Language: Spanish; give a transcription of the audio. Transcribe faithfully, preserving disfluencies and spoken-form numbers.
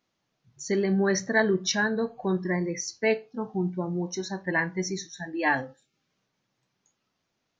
se le muestra luchando contra el Espectro junto a muchos atlantes y sus aliados.